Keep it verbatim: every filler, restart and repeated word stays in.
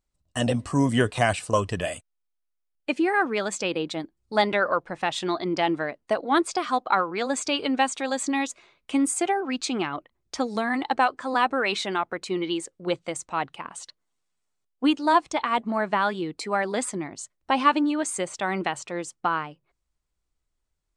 and improve your cash flow today. If you're a real estate agent, lender, or professional in Denver that wants to help our real estate investor listeners, consider reaching out to learn about collaboration opportunities with this podcast. We'd love to add more value to our listeners by having you assist our investors buy,